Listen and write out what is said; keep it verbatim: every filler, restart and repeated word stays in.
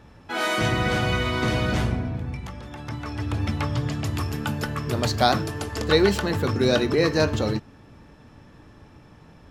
નમસ્કાર, ત્રેવીસમી ફેબ્રુઆરી બે હજાર ચોવીસ